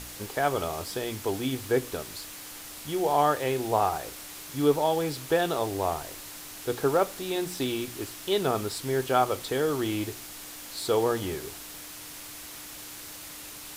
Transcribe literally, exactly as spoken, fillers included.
And Kavanaugh saying, believe victims. You are a lie. You have always been a lie. The corrupt D N C is in on the smear job of Tara Reade. So are you.